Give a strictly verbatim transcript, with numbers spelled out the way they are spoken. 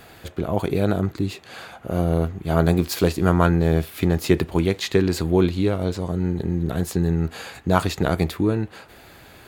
Ich bin auch ehrenamtlich. Äh, ja, und dann gibt es vielleicht immer mal eine finanzierte Projektstelle, sowohl hier als auch an, in den einzelnen Nachrichtenagenturen.